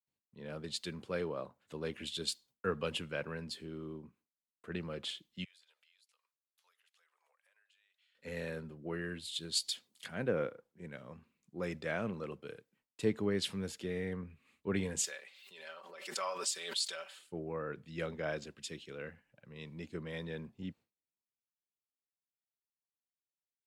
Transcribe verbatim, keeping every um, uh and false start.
You know, they just didn't play well. The Lakers just are a bunch of veterans who pretty much used and abused them. The Lakers played with more energy, and the Warriors just kind of, you know, laid down a little bit. Takeaways from this game, what are you going to say? You know, like it's all the same stuff for the young guys in particular. I mean, Nico Mannion, he